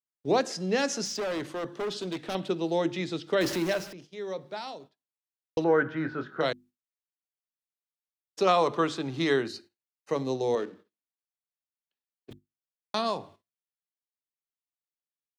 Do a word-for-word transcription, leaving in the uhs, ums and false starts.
What's necessary for a person to come to the Lord Jesus Christ? He has to hear about the Lord Jesus Christ. That's how a person hears from the Lord. How?